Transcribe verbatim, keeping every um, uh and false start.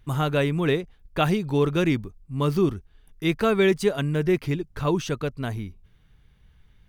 महागाईमुळे काही गोरगरीब, मजूर एका वेळचे अन्नदेखील खाऊ शकत नाही.